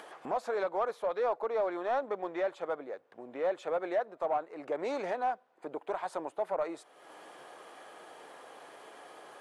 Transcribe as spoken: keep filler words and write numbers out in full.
مصر الى جوار السعوديه وكوريا واليونان بمونديال شباب اليد. مونديال شباب اليد طبعا الجميل هنا في الدكتور حسن مصطفى رئيس